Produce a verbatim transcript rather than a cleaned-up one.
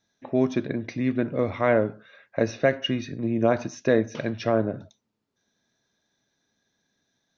headquartered in Cleveland, Ohio, has factories in the United States and China.